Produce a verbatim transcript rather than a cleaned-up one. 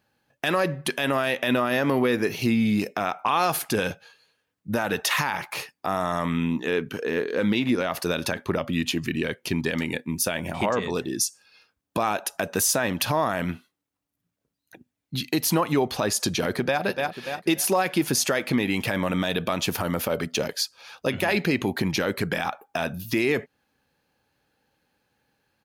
And I and I and I am aware that he uh, after that attack, um, uh, immediately after that attack, put up a YouTube video condemning it and saying how he horrible did. it is. But at the same time, it's not your place to joke about it. About, about, it's about. like if a straight comedian came on and made a bunch of homophobic jokes. Like mm-hmm. gay people can joke about uh, their